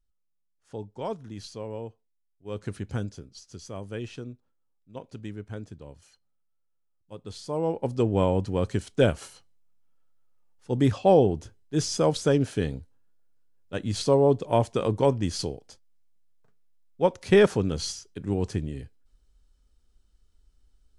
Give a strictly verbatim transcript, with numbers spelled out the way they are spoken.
For godly sorrow worketh repentance to salvation, not to be repented of. But the sorrow of the world worketh death. For behold, this selfsame thing, that ye sorrowed after a godly sort, what carefulness it wrought in you!